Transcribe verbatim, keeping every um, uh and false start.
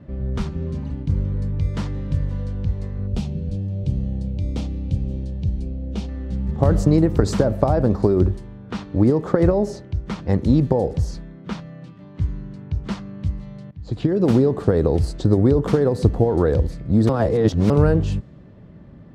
Parts needed for step five include wheel cradles and E-bolts. Secure the wheel cradles to the wheel cradle support rails using a Allen wrench